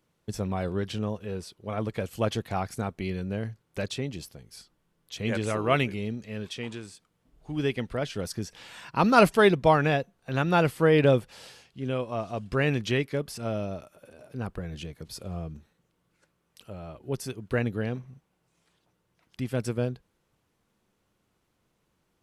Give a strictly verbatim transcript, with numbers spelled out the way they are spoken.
It's on my original is when I look at Fletcher Cox not being in there, that changes things. Changes yeah, our running game, and it changes who they can pressure us. Because I'm not afraid of Barnett, and I'm not afraid of, you know, uh, uh, Brandon Jacobs. Uh, not Brandon Jacobs. Um, uh, what's it? Brandon Graham, defensive end.